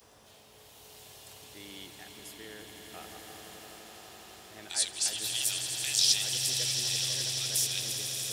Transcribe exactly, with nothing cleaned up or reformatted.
the atmosphere. Uh, and I, I just, I just think that's another paradox. I just think it's